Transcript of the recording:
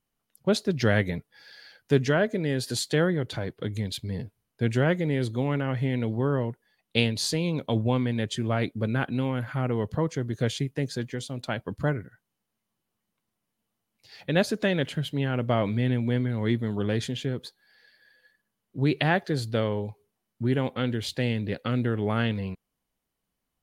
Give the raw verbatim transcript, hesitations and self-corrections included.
What's the dragon? The dragon is the stereotype against men. The dragon is going out here in the world and seeing a woman that you like, but not knowing how to approach her because she thinks that you're some type of predator. And that's the thing that trips me out about men and women or even relationships. We act as though we don't understand the underlining